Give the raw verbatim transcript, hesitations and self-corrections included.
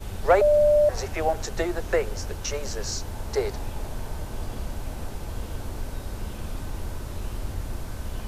Raise as if you want to do the things that Jesus did.